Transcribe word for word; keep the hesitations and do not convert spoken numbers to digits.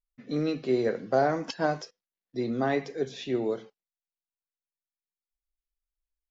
Ien kear baarnd hat, dy meit it fjoer.